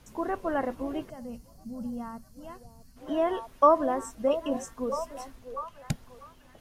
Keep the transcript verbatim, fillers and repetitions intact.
Discurre por la República de Buriatia y el óblast de Irkutsk.